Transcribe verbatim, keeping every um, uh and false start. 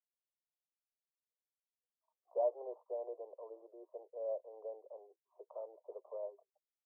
Jasmine is stranded in Elizabethan-era England and succumbs to the plague.